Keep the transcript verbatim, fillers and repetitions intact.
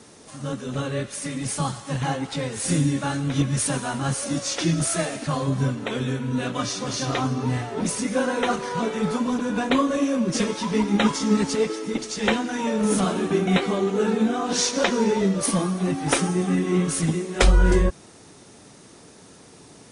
Anladılar hepsini sahte herkes, seni ben gibi sevemez hiç kimse. Kaldım ölümle baş başa anne, bir sigara yak hadi dumanı ben olayım. Çek beni içine çektikçe yanayım, sar beni kollarına aşka doyayım. Son nefesini vereyim seninle alayım.